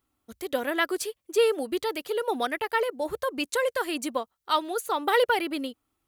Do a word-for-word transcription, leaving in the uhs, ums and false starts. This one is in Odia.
ମତେ ଡର ଲାଗୁଛି ଯେ ଏ ମୁଭିଟା ଦେଖିଲେ ମୋ' ମନଟା କାଳେ ବହୁତ ବିଚଳିତ ହେଇଯିବ, ଆଉ ମୁଁ ସମ୍ଭାଳି ପାରିବିନି ।